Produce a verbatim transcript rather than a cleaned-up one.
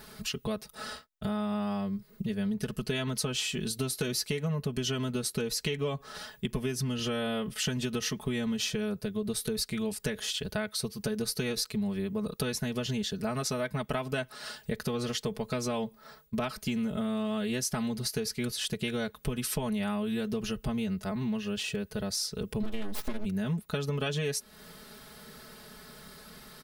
Na przykład, nie wiem, interpretujemy coś z Dostojewskiego, no to bierzemy Dostojewskiego i powiedzmy, że wszędzie doszukujemy się tego Dostojewskiego w tekście, tak? Co tutaj Dostojewski mówi, bo to jest najważniejsze dla nas, a tak naprawdę, jak to zresztą pokazał Bachtin, jest tam u Dostojewskiego coś takiego jak polifonia, o ile dobrze pamiętam, może się teraz pomyliłem z terminem. W każdym razie jest